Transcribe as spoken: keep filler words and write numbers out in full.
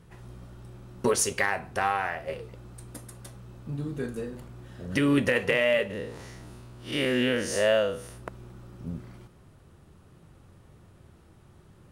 Pussycat, die. Do the dead. Do the dead. Heal yourself.